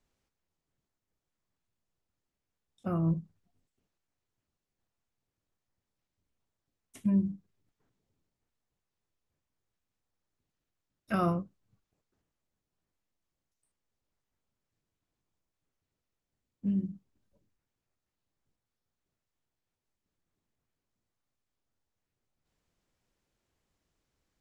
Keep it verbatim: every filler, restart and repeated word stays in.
Ờ. Ừ. Ờ. Ừ.